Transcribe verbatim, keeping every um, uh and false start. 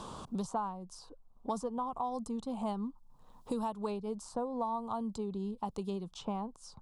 Besides, was it not all due to him, who had waited so long on duty at the gate of chance?